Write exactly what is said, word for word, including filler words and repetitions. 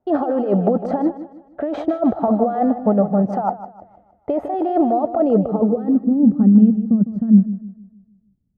तिनीहरूले बुझ्छन् कृष्ण भगवान हुनुहुन्छ, त्यसैले म पनि भगवान हुँ भन्ने सोच्छन्।